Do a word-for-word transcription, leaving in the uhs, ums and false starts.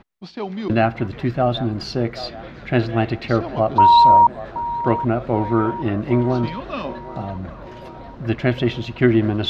And after the two thousand six transatlantic terror plot was uh, broken up over in England, um, the Transportation Security Administration